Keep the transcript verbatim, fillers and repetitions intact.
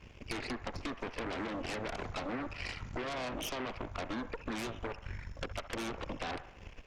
في تفصيل العلوم بهذا القانون، وان شاء الله في القريب نصدر التقرير بتاع